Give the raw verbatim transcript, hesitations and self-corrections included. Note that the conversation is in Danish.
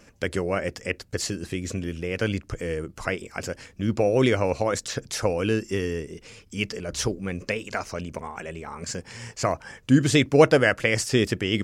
der gjorde, at, at partiet fik sådan lidt latterligt øh, præg. Altså, Nye Borgerlige har jo højst tollet øh, et eller to mandater fra Liberal Alliance. Så dybest set burde der være plads til, til begge